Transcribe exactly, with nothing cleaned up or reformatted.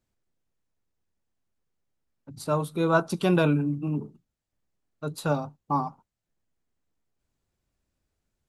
अच्छा, उसके बाद चिकन डाल। अच्छा। हाँ।